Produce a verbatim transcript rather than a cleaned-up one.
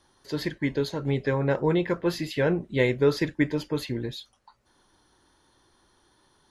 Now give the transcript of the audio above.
Estos circuitos admiten una única posición y hay dos circuitos posibles.